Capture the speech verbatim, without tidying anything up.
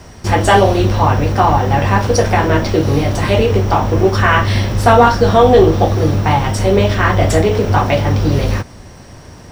ฉันจะลงรีพอร์ตไว้ก่อนแล้วถ้าผู้จัดการมาถึงเนี่ยจะให้รีบติดต่อคุณลูกค้าทราบว่าคือห้องหนึ่งหกหนึ่งแปดใช่ไหมคะเดี๋ยวจะรีบติดต่อไปทันทีเลยค่ะ